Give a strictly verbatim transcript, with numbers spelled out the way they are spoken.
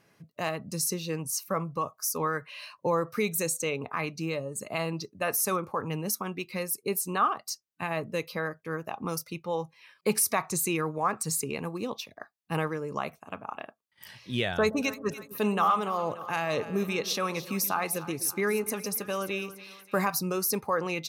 uh, decisions from books or or pre-existing ideas. And that's so important in this one because it's not uh, the character that most people expect to see or want to see in a wheelchair. And I really like that about it. Yeah. So I think it's a phenomenal uh, movie. It's showing a few sides of the experience of disability. Perhaps most importantly,